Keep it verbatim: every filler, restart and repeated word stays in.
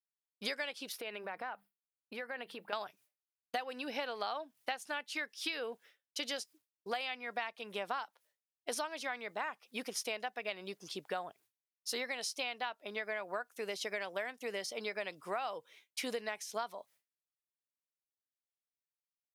you're going to keep standing back up. You're going to keep going. That when you hit a low, that's not your cue to just lay on your back and give up. As long as you're on your back, you can stand up again and you can keep going. So you're going to stand up and you're going to work through this. You're going to learn through this and you're going to grow to the next level.